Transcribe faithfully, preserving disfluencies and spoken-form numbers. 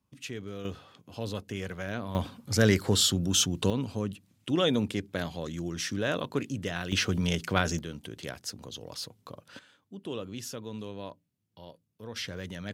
Lipcséből hazatérve az elég hosszú buszúton, hogy tulajdonképpen, ha jól sül el, akkor ideális, hogy mi egy kvázi döntőt játszunk az olaszokkal. Utólag visszagondolva, a rossz se vegye meg,